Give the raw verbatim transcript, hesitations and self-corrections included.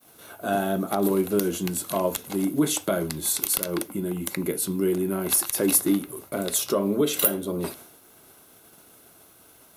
um, alloy versions of the Wishbones. So, you know, you can get some really nice, tasty, uh, strong Wishbones on you.